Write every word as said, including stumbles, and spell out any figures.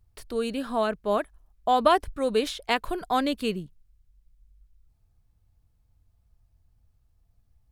তৈরি হওয়ার পর অবাধ প্রবেশ এখন অনেকেরই।